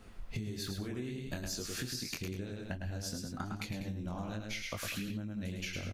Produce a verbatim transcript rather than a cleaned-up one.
He is witty and sophisticated and has an uncanny knowledge of human nature.